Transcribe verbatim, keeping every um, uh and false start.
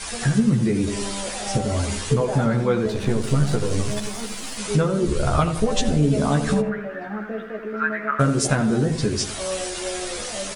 "Have you indeed?" said I, not knowing whether to feel flattered or not. "No, unfortunately I can't understand the letters."